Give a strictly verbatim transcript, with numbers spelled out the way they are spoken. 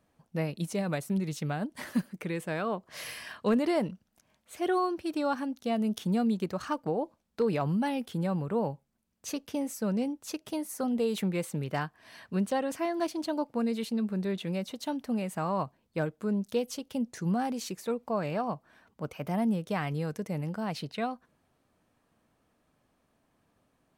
네, 이제야 말씀드리지만 그래서요. 오늘은 새로운 피디와 함께하는 기념이기도 하고 또 연말 기념으로 치킨 쏘는 치킨 쏜데이 준비했습니다. 문자로 사연과 신청곡 보내주시는 분들 중에 추첨 통해서 열 분께 치킨 두 마리씩 쏠 거예요. 뭐 대단한 얘기 아니어도 되는 거 아시죠?